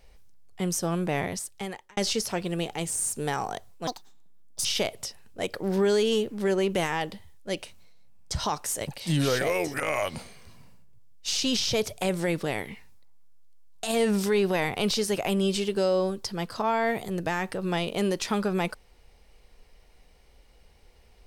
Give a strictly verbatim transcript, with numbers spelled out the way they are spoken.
I'm so embarrassed. And as she's talking to me, I smell it. Like shit. Like really, really bad. Like toxic. You're like, oh God. She shit everywhere. Everywhere. And she's like, I need you to go to my car in the back of my, in the trunk of my car.